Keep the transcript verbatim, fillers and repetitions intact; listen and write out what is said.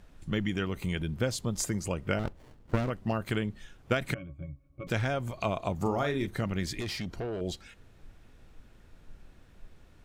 Maybe they're looking at investments, things like that, product marketing, that kind of thing. But to have a, a variety of companies issue polls